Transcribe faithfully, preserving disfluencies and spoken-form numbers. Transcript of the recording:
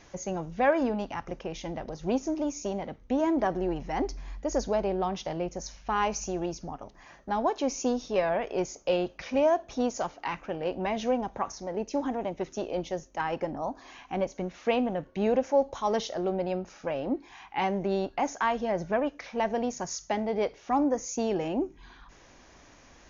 A very unique application that was recently seen at a B M W event. This is where they launched their latest five series model. Now what you see here is a clear piece of acrylic measuring approximately two hundred fifty inches diagonal, and it's been framed in a beautiful polished aluminum frame, and the S I here has very cleverly suspended it from the ceiling